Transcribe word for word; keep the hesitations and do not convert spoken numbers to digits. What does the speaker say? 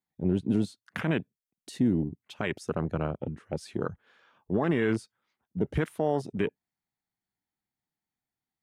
And there's, there's kind of two types that I'm going to address here. One is the pitfalls that